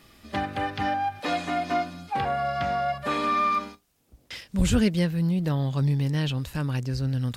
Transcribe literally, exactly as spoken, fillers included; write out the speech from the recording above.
Bonjour et bienvenue dans Remue Ménage Ondes Femmes Radio Zone quatre-vingt-treize